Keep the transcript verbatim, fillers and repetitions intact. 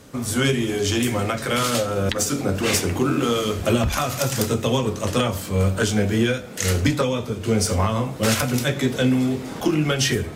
الزويري جريمة نكرة مستنا التوانسة الكل. الأبحاث أثبتت تورط أطراف أجنبية بتواتر توانسة معاهم، وأنا حاب نأكد أنه كل من شارك